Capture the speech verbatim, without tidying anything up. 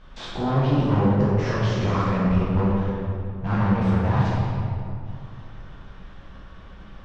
Squawky old the trusty Auckland people. Not only for that,